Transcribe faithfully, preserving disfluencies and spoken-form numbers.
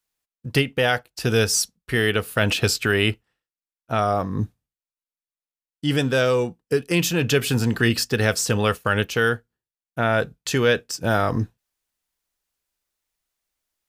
date back to this period of French history. Um, even though ancient Egyptians and Greeks did have similar furniture uh, to it. Um,